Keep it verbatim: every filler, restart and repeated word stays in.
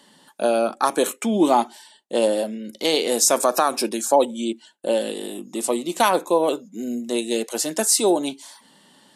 eh, apertura eh, e salvataggio dei fogli, eh, dei fogli di calcolo, delle presentazioni,